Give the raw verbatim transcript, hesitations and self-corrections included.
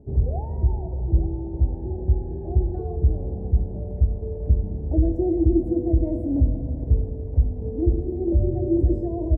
Und natürlich nicht zu vergessen, mit wie viel Liebe diese Show